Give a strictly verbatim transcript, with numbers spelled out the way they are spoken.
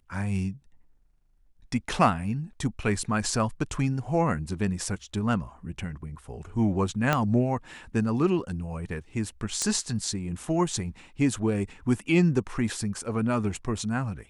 I decline to place myself between the horns of any such dilemma, returned Wingfold, who was now more than a little annoyed at his persistency in forcing his way within the precincts of another's personality.